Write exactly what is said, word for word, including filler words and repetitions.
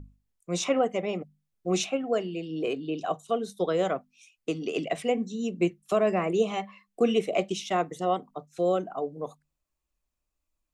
مش حلوة تماما، ومش حلوة لل... للأطفال الصغيرة. ال... الأفلام دي بتتفرج عليها كل فئات الشعب، سواء أطفال أو مراهقين.